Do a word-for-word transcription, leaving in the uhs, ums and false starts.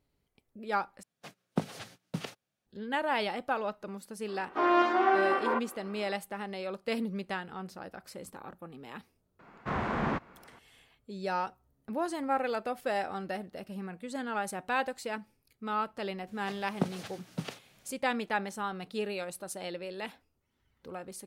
Ja närää ja epäluottamusta, sillä ö, ihmisten mielestä hän ei ollut tehnyt mitään ansaitakseen sitä arvonimeä. Ja vuosien varrella Toffe on tehnyt ehkä hieman kyseenalaisia päätöksiä. Mä ajattelin, että mä en lähde niinku sitä, mitä me saamme kirjoista selville tulevissa